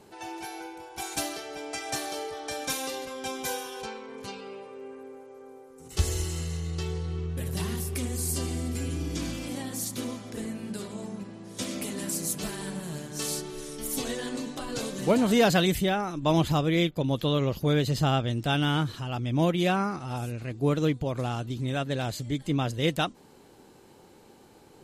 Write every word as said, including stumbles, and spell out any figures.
Buenos días, Alicia. Vamos a abrir, como todos los jueves, esa ventana a la memoria, al recuerdo y por la dignidad de las víctimas de ETA.